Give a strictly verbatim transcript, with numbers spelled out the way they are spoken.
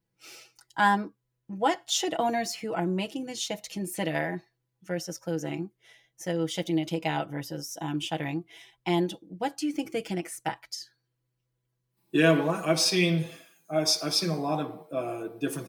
Um, what should owners who are making this shift consider versus closing? So shifting to takeout versus um, shuttering. And what do you think they can expect? Yeah, well, I've seen I've, I've seen a lot of uh, different